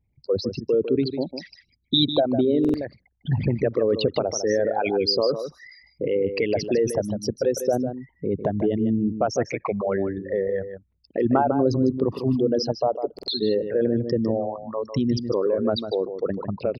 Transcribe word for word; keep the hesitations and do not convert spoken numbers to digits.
por este tipo de turismo. Y también la gente aprovecha para hacer algo de surf, eh, que las playas también se prestan. Eh, también pasa que como el, eh, el mar no es muy profundo en esa parte, pues, eh, realmente no, no tienes problemas por, por encontrar